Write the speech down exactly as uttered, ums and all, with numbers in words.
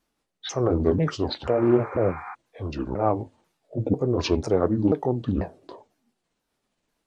Són endèmics d'Austràlia que, en general, ocupen el centre àrid del continent.